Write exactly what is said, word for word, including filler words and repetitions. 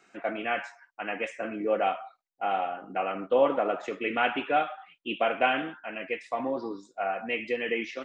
encaminats en aquesta millora de l'entorn, de l'acció climàtica, i, per tant, en aquests famosos Next Generation